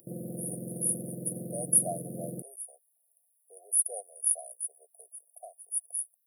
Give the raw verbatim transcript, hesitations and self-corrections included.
Outside of our movement, there were still no signs of approaching consciousness.